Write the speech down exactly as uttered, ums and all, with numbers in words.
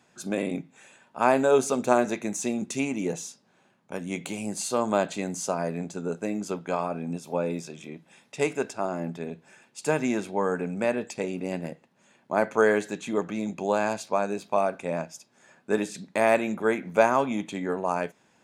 mean. I know sometimes it can seem tedious, but you gain so much insight into the things of God and His ways as you take the time to study His Word and meditate in it. My prayer is that you are being blessed by this podcast, that it's adding great value to your life.